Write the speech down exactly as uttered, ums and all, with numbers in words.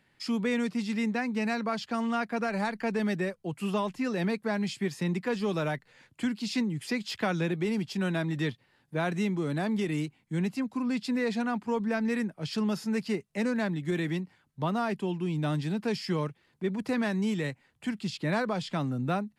Şube yöneticiliğinden genel başkanlığa kadar her kademede otuz altı yıl emek vermiş bir sendikacı olarak Türk İş'in yüksek çıkarları benim için önemlidir. Verdiğim bu önem gereği yönetim kurulu içinde yaşanan problemlerin aşılmasındaki en önemli görevin bana ait olduğu inancını taşıyor ve bu temenniyle Türk İş Genel Başkanlığından